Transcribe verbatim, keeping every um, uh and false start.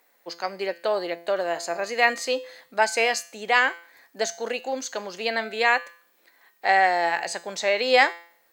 buscar un director o directora de la residència va ser estirar dels currículums que ens havien enviat a la conselleria